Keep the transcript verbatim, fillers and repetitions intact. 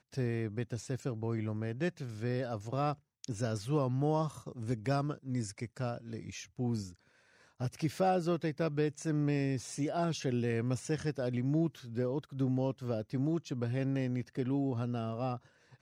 בית הספר בו היא לומדת, ועברה זעזוע מוח וגם נזקקה לאשפוז. התקיפה הזאת הייתה בעצם שיאה של מסכת אלימות, דעות קדומות ואטימות שבהן נתקלו הנערה